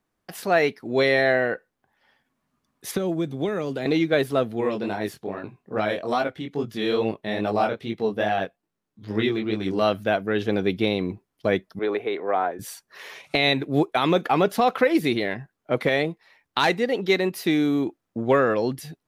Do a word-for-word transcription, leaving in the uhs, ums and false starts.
that's like where. So with World, I know you guys love World and Iceborne, right? A lot of people do, and a lot of people that really, really love that version of the game, like really hate Rise. And w- I'm a, I'm gonna talk crazy here, okay? I didn't get into World